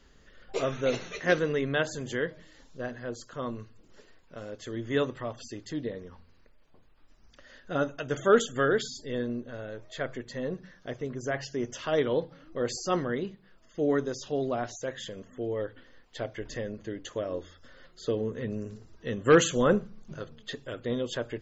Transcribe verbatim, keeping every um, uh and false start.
of the heavenly messenger that has come uh, to reveal the prophecy to Daniel. Uh, the first verse in uh, chapter ten, I think, is actually a title or a summary for this whole last section, for chapter ten through twelve. So in in verse one of, of Daniel chapter